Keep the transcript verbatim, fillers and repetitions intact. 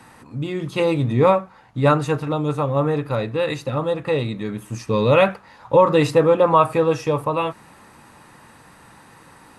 bir ülkeye gidiyor. Yanlış hatırlamıyorsam Amerika'ydı. İşte Amerika'ya gidiyor bir suçlu olarak. Orada işte böyle mafyalaşıyor falan.